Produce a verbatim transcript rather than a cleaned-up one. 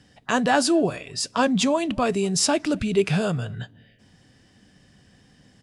And as always, I'm joined by the encyclopedic Herman.